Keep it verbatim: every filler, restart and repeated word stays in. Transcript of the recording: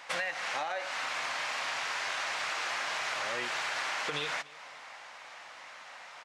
ね。はい。はい。本当に。